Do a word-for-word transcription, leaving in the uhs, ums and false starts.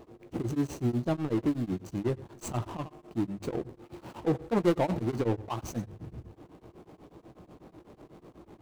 其實是陰你的兒子撒克建造。哦，今日嘅講題叫做百姓。